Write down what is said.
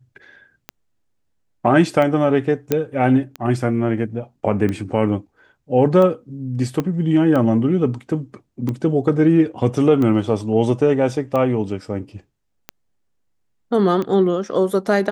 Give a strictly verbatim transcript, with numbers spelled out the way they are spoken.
Einstein'dan hareketle yani Einstein'dan hareketle pardon demişim pardon. Orada distopik bir dünyayı canlandırıyor da bu kitap bu kitabı o kadar iyi hatırlamıyorum esasında. Oğuz Atay'a gelsek daha iyi olacak sanki. Tamam olur. Oğuz Atay'dan